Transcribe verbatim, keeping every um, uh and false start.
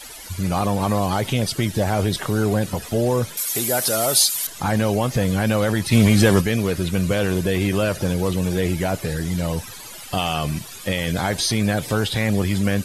You know, I don't, I don't know. I can't speak to how his career went before he got to us. I know one thing. I know every team he's ever been with has been better the day he left than it was when the day he got there, you know. Um, and I've seen that firsthand, what he's meant